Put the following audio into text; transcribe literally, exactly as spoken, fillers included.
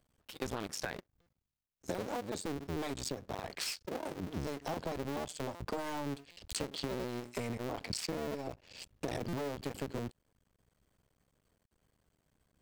Islamic State. So obviously, major setbacks. The Al-Qaeda lost a lot of ground, particularly in Iraq and Syria. They had real difficulty